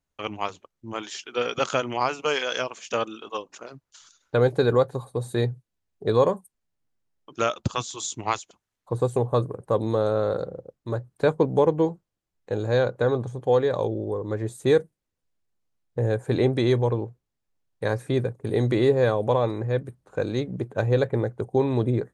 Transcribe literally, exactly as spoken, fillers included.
اشتغل محاسبة، ماليش د- دخل محاسبة يعرف يشتغل الإدارة، فاهم؟ طب انت دلوقتي تخصصت ايه؟ اداره؟ لا، تخصص محاسبة. تخصصت محاسبه. طب ما ما تاخد برضو اللي هي تعمل دراسات عليا او ماجستير آه، في الام بي اي برضو. يعني هتفيدك الام بي اي، هي عباره عن ان هي بتخليك بتاهلك انك تكون مدير.